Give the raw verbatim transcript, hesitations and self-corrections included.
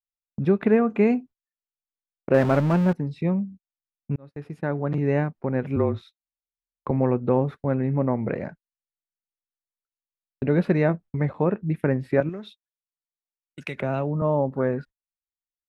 Yo creo que para llamar más la atención, no sé si sea buena idea ponerlos como los dos con el mismo nombre ya. Creo que sería mejor diferenciarlos y que cada uno pues